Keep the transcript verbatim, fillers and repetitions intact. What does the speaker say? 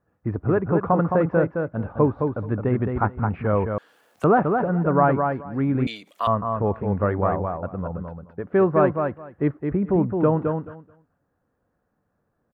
He's a political, He's a political commentator, commentator and host, host of the David, David Pakman Show. Show. The left, the left and the right, right really aren't, aren't talking, talking very well, well at, the at the moment. It feels, it feels like, like if, if people, people don't... don't